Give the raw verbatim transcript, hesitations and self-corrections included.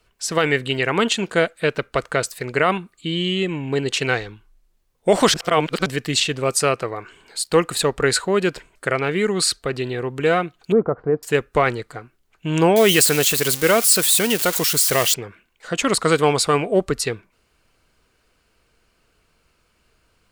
С вами Евгений Романченко, это подкаст Финграмм, и мы начинаем. Ох уж две тысячи двадцатого. Столько всего происходит. Коронавирус, падение рубля, ну и как следствие паника. Но если начать разбираться, все не так уж и страшно. Хочу рассказать вам о своем опыте.